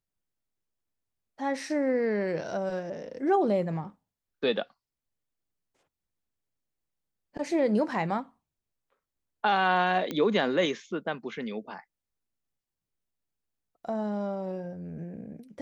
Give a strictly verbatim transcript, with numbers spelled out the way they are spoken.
它是呃肉类的吗？对的。它是牛排吗？啊、有点类似，但不是牛排。呃，嗯